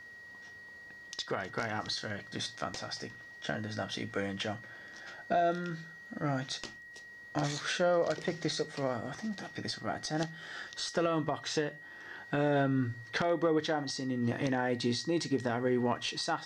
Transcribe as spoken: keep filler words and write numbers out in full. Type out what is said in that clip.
It's great, great atmospheric, just fantastic. Sharon does an absolutely brilliant job. Um, right, I'll show. I picked this up for. I think I picked this up for about a tenner. Stallone box set. Um, Cobra, which I haven't seen in in ages. Need to give that a rewatch.